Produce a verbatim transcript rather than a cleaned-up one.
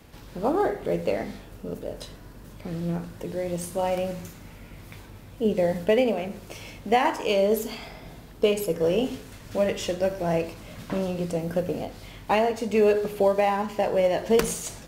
of a heart right there, a little bit. Kind of not the greatest lighting either. But anyway, that is basically what it should look like when you get done clipping it. I like to do it before bath, that way that place